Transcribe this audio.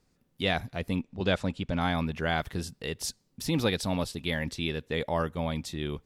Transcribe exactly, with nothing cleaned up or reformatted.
yeah, I think we'll definitely keep an eye on the draft because it's seems like it's almost a guarantee that they are going to